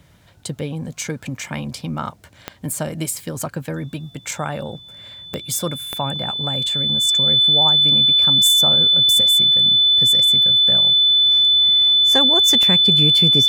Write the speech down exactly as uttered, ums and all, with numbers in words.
to be in the troop and trained him up. And so this feels like a very big betrayal. But you sort of find out later in the story of why Vinny becomes so obsessive and possessive of Belle. So what's attracted you to this